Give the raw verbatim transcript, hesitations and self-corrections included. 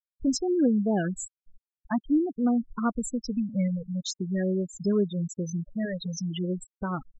Continuing thus, I came at length opposite to the inn at which the various diligences and carriages usually stopped.